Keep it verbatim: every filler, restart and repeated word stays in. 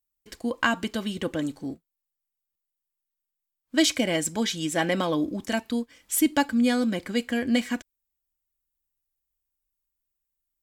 a bytových doplňků. Veškeré zboží za nemalou útratu si pak měl McVicker nechat